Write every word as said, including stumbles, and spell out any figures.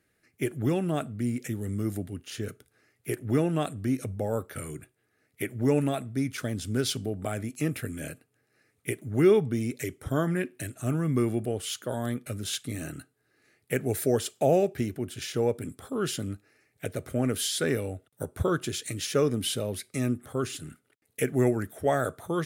It will not be a removable chip. It will not be a barcode. It will not be transmissible by the internet. It will be a permanent and unremovable scarring of the skin. It will force all people to show up in person at the point of sale or purchase and show themselves in person. It will require personal